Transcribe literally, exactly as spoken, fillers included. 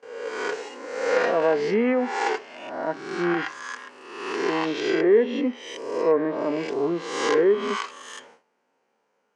Tá vazio. Aqui tem um colete. Provavelmente tá muito ruim esse colete.